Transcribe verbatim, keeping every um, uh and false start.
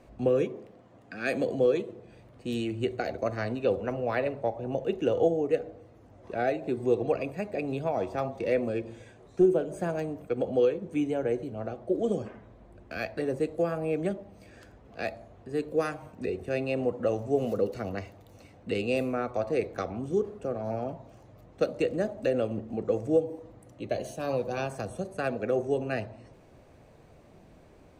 mới. Đấy, mẫu mới thì hiện tại là còn hàng như kiểu năm ngoái em có cái mẫu ích lờ ô đấy ạ. Đấy thì vừa có một anh khách anh ấy hỏi xong thì em mới tư vấn sang anh cái mẫu mới. Video đấy thì nó đã cũ rồi. Đấy, đây là dây quang anh em nhé. Đấy, dây quang để cho anh em một đầu vuông một đầu thẳng này, để anh em có thể cắm rút cho nó thuận tiện nhất. Đây là một đầu vuông. Thì tại sao người ta sản xuất ra một cái đầu vuông này?